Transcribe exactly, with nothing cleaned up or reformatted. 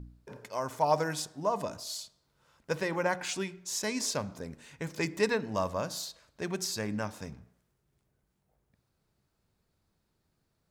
our fathers love us, that they would actually say something. If they didn't love us, they would say nothing.